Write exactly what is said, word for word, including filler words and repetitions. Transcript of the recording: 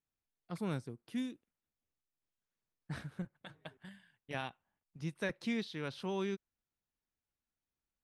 あ、そうなんですよ。九いや、実は九州は醤油